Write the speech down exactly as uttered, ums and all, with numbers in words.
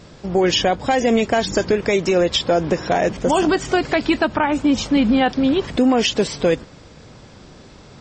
Больше. Абхазия, мне кажется, только и делает, что отдыхает. Может быть, стоит какие-то праздничные дни отменить? Думаю, что стоит.